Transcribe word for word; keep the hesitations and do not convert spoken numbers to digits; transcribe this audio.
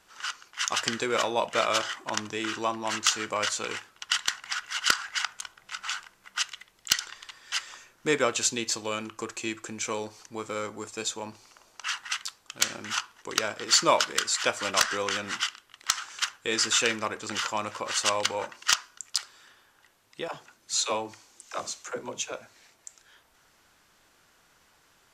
I can do it a lot better on the Landland two by two. Maybe I just need to learn good cube control with uh, with this one. Um, but yeah, it's not. It's definitely not brilliant. It is a shame that it doesn't corner cut at all. But yeah, so that's pretty much it.